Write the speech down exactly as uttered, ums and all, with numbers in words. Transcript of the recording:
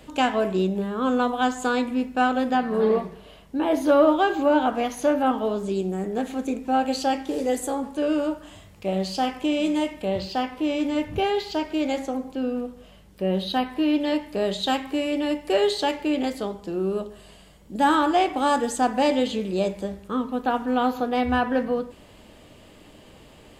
Caroline, en l'embrassant, il lui parle d'amour. Mais au revoir, apercevant Rosine, ne faut-il pas que chacune ait son tour? Que chacune, que chacune, que chacune ait son tour. Que chacune, que chacune, que chacune ait son tour. Dans les bras de sa belle Juliette, en contemplant son aimable beauté.